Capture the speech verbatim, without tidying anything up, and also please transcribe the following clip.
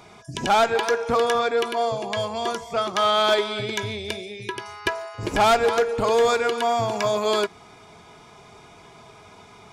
सर्व ठोर मोह सहाई, सर्व ठोर मोह